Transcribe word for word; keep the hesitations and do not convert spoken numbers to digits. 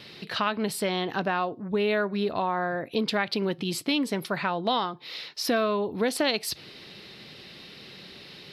Be cognizant about where we are interacting with these things and for how long. So Rissa explains